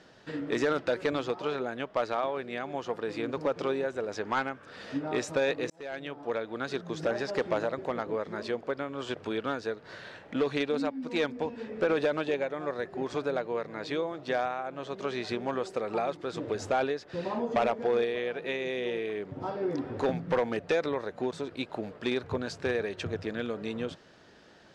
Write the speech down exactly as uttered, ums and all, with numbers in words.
Es de anotar que nosotros el año pasado veníamos ofreciendo cuatro días de la semana. Este, este año, por algunas circunstancias que pasaron con la gobernación, pues no nos pudieron hacer los giros a tiempo, pero ya nos llegaron los recursos de la gobernación, ya nosotros hicimos los traslados presupuestales para poder eh, comprometer los recursos y cumplir con este derecho que tienen los niños.